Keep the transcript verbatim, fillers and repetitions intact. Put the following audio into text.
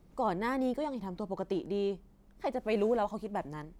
ก่อนหน้านี้ก็ยังทำตัวปกติดีใครจะไปรู้แล้วเขาคิดแบบนั้น